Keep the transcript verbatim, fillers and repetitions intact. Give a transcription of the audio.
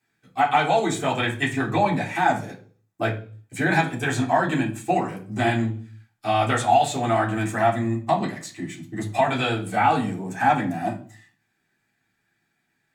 I, I've always felt that if, if you're going to have it, like if you're going to have, if there's an argument for it, then uh, there's also an argument for having public executions, because part of the value of having that